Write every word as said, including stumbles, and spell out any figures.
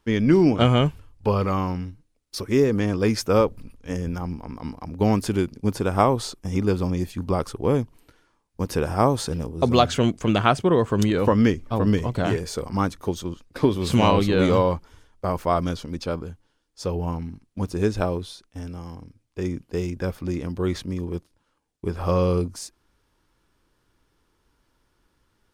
me a new one. Uh-huh. But um, so yeah, man, laced up, and I'm I'm I'm going to the went to the house, and he lives only a few blocks away. Went to the house, and it was a blocks um, from from the hospital or from you? From me, oh, from me. Okay. Yeah. So mind you, Coach was Coach was small. small so yeah. We all about five minutes from each other. So um, went to his house, and um, they they definitely embraced me with with hugs.